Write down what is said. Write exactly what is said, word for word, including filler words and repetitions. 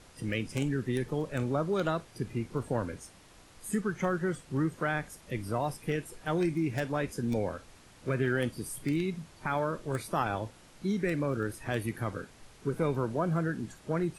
to maintain your vehicle and level it up to peak performance. Superchargers, roof racks, exhaust kits, L E D headlights, and more. Whether you're into speed, power, or style, eBay Motors has you covered. With over one hundred twenty-two